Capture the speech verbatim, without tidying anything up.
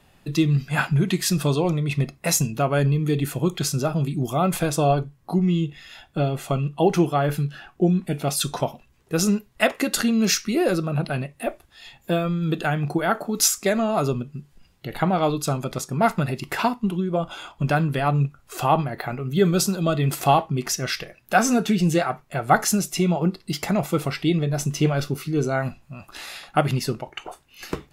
mit dem ja, nötigsten versorgen, nämlich mit Essen. Dabei nehmen wir die verrücktesten Sachen wie Uranfässer, Gummi äh, von Autoreifen, um etwas zu kochen. Das ist ein App-getriebenes Spiel, also man hat eine App ähm, mit einem Q R-Code-Scanner, also mit der Kamera sozusagen wird das gemacht, man hält die Karten drüber und dann werden Farben erkannt und wir müssen immer den Farbmix erstellen. Das ist natürlich ein sehr erwachsenes Thema und ich kann auch voll verstehen, wenn das ein Thema ist, wo viele sagen, hm, habe ich nicht so Bock drauf.